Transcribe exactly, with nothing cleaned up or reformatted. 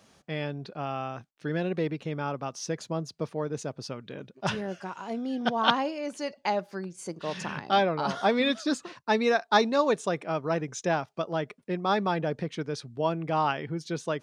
And uh, Three Men and a Baby came out about six months before this episode did. Dear God. I mean, why is it every single time? I don't know. I mean, it's just, I mean, I, I know it's like a writing staff, but like in my mind, I picture this one guy who's just like